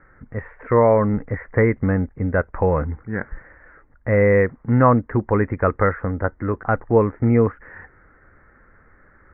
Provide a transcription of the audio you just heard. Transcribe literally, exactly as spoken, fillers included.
a strong statement in that poem. Yeah. A non too political person that look at world news